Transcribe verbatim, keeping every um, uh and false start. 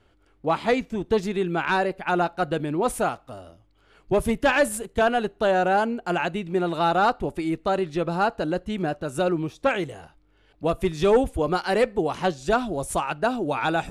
وحيث تجري المعارك على قدم وساق. وفي تعز كان للطيران العديد من الغارات وفي إطار الجبهات التي ما تزال مشتعلة، وفي الجوف ومأرب وحجة وصعدة وعلى